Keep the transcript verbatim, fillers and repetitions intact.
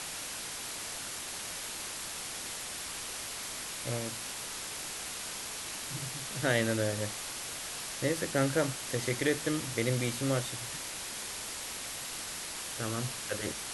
Evet. Aynen öyle. Neyse kankam, teşekkür ettim. Benim bir işim var şimdi. Tamam hadi.